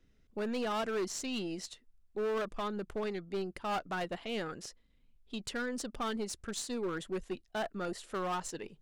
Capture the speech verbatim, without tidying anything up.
When the otter is seized, or upon the point of being caught by the hounds, he turns upon his pursuers with the utmost ferocity.